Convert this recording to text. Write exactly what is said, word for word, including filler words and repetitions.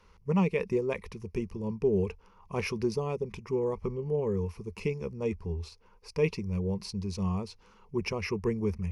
When I get the elect of the people on board, I shall desire them to draw up a memorial for the King of Naples, stating their wants and desires, which I shall bring with me.